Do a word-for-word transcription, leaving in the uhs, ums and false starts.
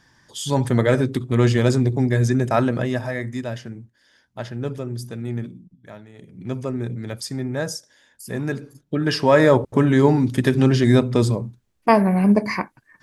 خصوصا في مجالات التكنولوجيا لازم نكون جاهزين نتعلم اي حاجة جديدة عشان عشان نفضل مستنين ال... يعني نفضل م- منافسين الناس، لان ال- كل شوية وكل يوم في تكنولوجيا جديدة بتظهر. فعلا عندك حق.